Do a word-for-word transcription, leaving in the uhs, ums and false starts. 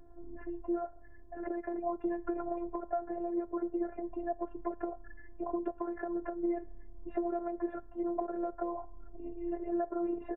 Desde Caribe tienen pero muy importante en la vida política argentina, por supuesto, y juntos por el cambio también, y seguramente eso tiene un correlato en la provincia.